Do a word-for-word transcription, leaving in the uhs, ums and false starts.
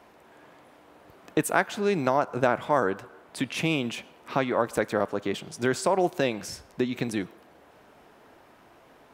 It's actually not that hard to change how you architect your applications. There are subtle things that you can do.